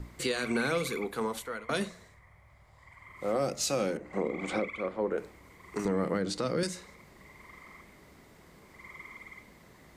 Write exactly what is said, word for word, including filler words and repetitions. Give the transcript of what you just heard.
If you have nails, it will come off straight away. Alright, so it would help to hold it in the right way to start with.